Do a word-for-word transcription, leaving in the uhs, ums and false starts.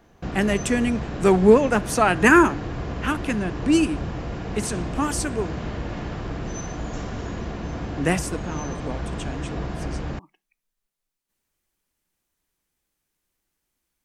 And they're turning the world upside down. How can that be? It's impossible. That's the power of God to change lives, isn't it?